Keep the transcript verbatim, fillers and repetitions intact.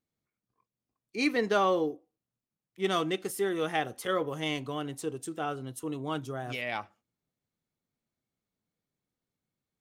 even though, you know, Nick Caserio had a terrible hand going into the two thousand twenty-one draft. Yeah.